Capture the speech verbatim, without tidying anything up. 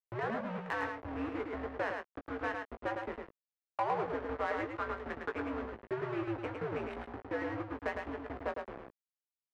All of the provided functions, including information,